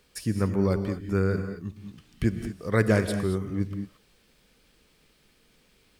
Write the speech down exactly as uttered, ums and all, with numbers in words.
Східна була під, під радянською від